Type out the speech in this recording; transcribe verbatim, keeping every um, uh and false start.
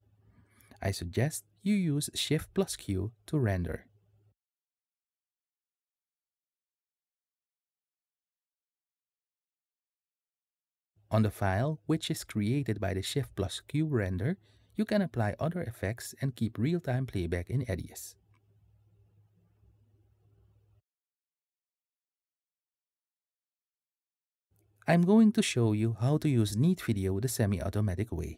I suggest you use Shift plus Q to render. On the file, which is created by the Shift plus Q render, you can apply other effects and keep real-time playback in Edius. I'm going to show you how to use Neat Video the semi-automatic way.